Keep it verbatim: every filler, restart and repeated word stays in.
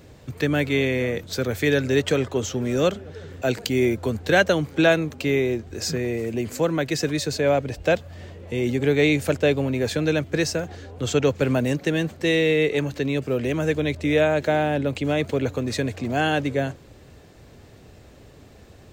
Un tema que se refiere al derecho al consumidor, al que contrata un plan que se le informa qué servicio se va a prestar. Eh, yo creo que hay falta de comunicación de la empresa. Nosotros permanentemente hemos tenido problemas de conectividad acá en Lonquimay por las condiciones climáticas.